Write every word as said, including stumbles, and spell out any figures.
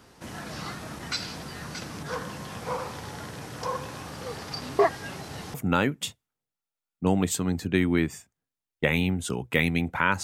Of note, normally something to do with games or Gaming Pass